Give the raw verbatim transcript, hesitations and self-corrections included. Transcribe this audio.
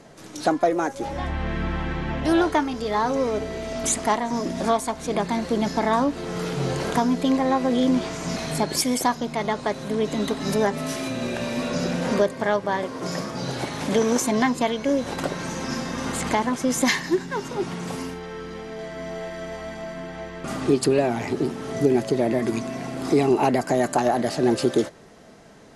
sampai mati. Dulu kami di laut, sekarang Rosak sudah kan punya perahu, kami tinggallah begini. Susah kita dapat duit untuk buat buat perahu balik. Dulu senang cari duit, sekarang susah. Itulah guna tidak ada duit. Yang ada kaya-kaya, ada senang sedikit.